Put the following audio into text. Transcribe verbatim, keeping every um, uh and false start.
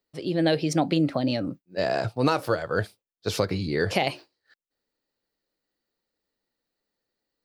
even though he's not been twenty of them. Yeah, well, not forever. Just for like a year. Okay.